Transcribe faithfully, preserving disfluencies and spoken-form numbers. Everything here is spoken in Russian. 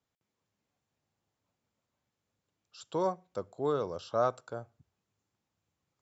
что такое лошадка